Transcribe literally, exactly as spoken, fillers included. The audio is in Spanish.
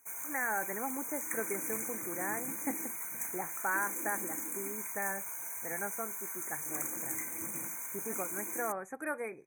Nada, tenemos mucha expropiación cultural, las pastas, las pizzas, pero no son típicas nuestras. Típico nuestro, yo creo que